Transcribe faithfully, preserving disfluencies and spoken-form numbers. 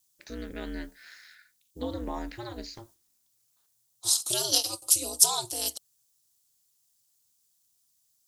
두면은 너는 마음이 편하겠어? 그래도 내가 그 여자한테